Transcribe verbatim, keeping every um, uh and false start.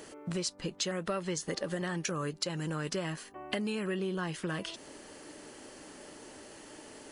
This picture above is that of an android Geminoid F, a nearly lifelike